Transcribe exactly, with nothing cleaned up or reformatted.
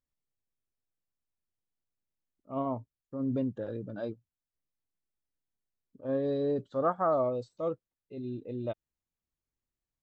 اه، شون بين تقريبا، ايوه. آه، بصراحة ستارك،